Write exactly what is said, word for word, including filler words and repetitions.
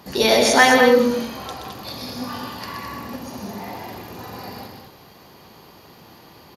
Yes, I will.